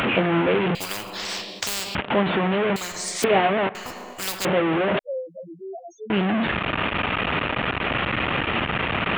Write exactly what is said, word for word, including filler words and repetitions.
en un vehículo consume demasiado debido a la gasolina.